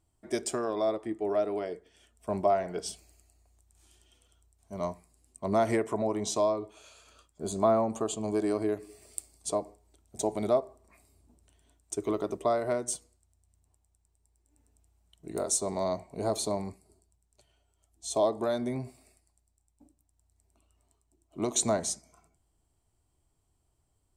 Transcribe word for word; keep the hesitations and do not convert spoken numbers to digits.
deter a lot of people right away from buying this. You know, I'm not here promoting S O G. This is my own personal video here. So let's open it up. Take a look at the plier heads. We got some. Uh, we have some S O G branding. Looks nice.